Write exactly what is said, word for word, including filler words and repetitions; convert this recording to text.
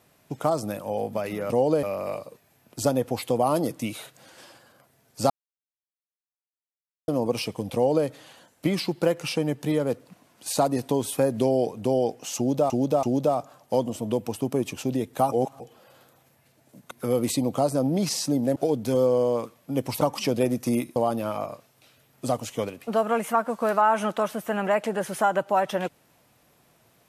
kazne ovaj, role za nepoštovanje tih zakona vrše kontrole, pišu prekršajne prijave, sad je to sve do, do suda, suda, suda, odnosno do postupajućeg sudije kako visinu kazne, mislim ne, od nepoštovanja kako će odrediti zakonske odredbe. Dobro, ali svakako je važno to što ste nam rekli da su sada pojačane